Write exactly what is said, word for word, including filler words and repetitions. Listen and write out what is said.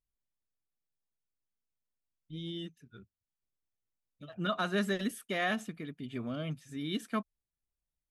Isso. Não, às vezes ele esquece o que ele pediu antes, e isso que é o